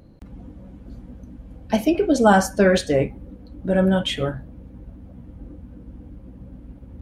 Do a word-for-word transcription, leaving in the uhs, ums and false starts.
I think it was last Thursday, but I'm not sure.